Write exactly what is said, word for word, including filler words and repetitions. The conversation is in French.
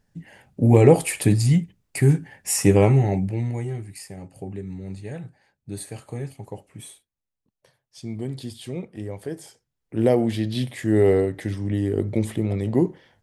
Ou alors tu te dis que c'est vraiment un bon moyen, vu que c'est un problème mondial, de se faire connaître encore plus. C'est une bonne question. Et en fait, là où j'ai dit que, euh, que je voulais euh, gonfler mon ego,